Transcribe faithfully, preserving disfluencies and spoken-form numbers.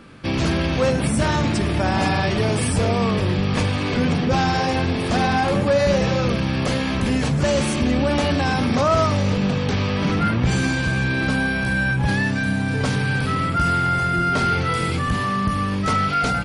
will sanctify your soul. Goodbye and farewell. Please bless me when I'm old.